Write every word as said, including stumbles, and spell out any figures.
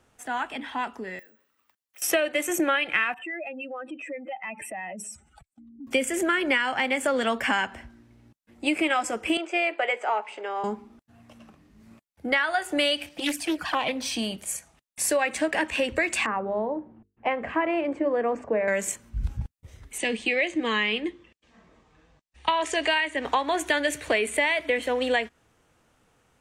stock and hot glue. So this is mine after, and you want to trim the excess. This is mine now, and it's a little cup. You can also paint it, but it's optional. Now let's make these two cotton sheets. So I took a paper towel and cut it into little squares. So here is mine. Also guys, I'm almost done this playset. There's only like